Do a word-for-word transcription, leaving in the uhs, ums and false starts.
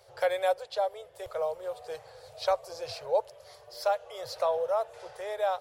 care ne aduce aminte că la o mie opt sute șaptezeci și opt s-a instaurat puterea